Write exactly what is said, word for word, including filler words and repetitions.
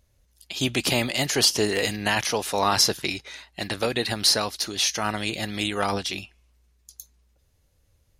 He became interested in natural philosophy and devoted himself to astronomy and meteorology.